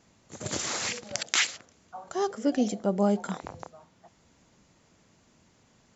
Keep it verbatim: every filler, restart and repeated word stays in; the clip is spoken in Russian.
как выглядит бабайка